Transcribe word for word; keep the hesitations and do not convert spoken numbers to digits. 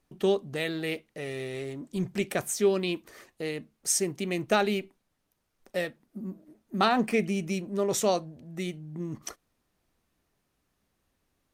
delle eh, implicazioni eh, sentimentali, eh, ma anche di, di non lo so, di